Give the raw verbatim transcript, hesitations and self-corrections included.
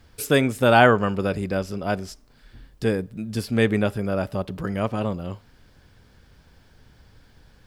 things that I remember that he doesn't. I just did just maybe nothing that I thought to bring up. I don't know.